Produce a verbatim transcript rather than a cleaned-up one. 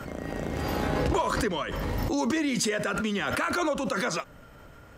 Бог ты мой! Уберите это от меня! Как оно тут оказалось?